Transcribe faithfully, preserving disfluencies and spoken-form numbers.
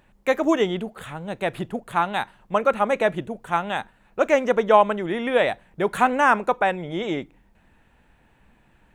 แกก็พูดอย่างนี้ทุกครั้งอ่ะแกผิดทุกครั้งอ่ะมันก็ทำให้แกผิดทุกครั้งอ่ะแล้วแกยังจะไปยอมมันอยู่เรื่อยๆอ่ะเดี๋ยวครั้งหน้ามันก็เป็นอย่างนี้อีก